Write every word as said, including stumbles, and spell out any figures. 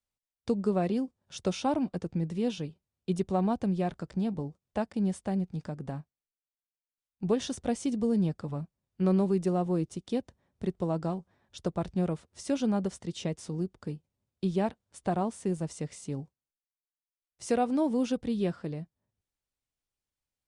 Тук говорил, что шарм этот медвежий, и дипломатом яр как не был, так и не станет никогда. Больше спросить было некого, но новый деловой этикет предполагал, что партнеров все же надо встречать с улыбкой, и Яр старался изо всех сил. «Все равно вы уже приехали»,